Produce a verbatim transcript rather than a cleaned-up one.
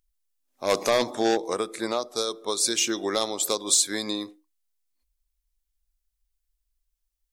А оттам по рътлината пасеше голямо стадо свини.